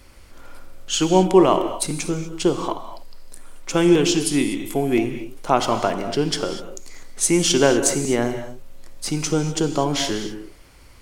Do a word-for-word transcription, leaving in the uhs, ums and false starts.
时光不老，青春正好。穿越世纪风云，踏上百年征程，新时代的青年，青春正当时。